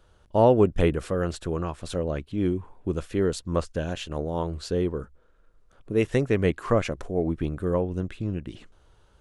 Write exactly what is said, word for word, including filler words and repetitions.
All would pay deference to an officer like you, with a fierce mustache and a long saber. But they think they may crush a poor weeping girl with impunity.